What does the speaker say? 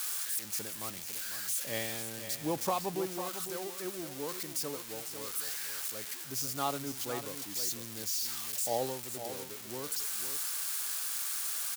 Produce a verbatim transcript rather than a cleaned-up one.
infinite money. And we'll probably work, it will work until it won't work. Like, this is not a new playbook. We've seen this all over the globe. It works.